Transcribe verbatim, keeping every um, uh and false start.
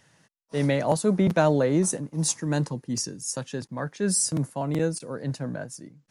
They may also be ballets and instrumental pieces, such as marches, sinfonias, or intermezzi.